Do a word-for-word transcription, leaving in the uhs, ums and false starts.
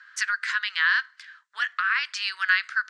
that are coming up, what I do when I prepare